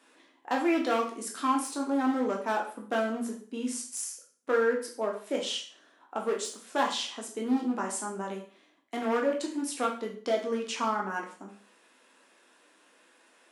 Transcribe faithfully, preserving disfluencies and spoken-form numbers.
Every adult is constantly on the lookout for bones of beasts, birds, or fish of which the flesh has been eaten by somebody, in order to construct a deadly charm out of them.